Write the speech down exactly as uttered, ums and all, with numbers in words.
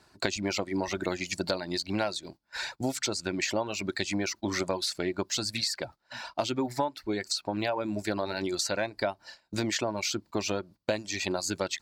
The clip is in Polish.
Kazimierzowi może grozić wydalenie z gimnazjum. Wówczas wymyślono, żeby Kazimierz używał swojego przezwiska. A że był wątły, jak wspomniałem, mówiono na niego Serenka, wymyślono szybko, że będzie się nazywać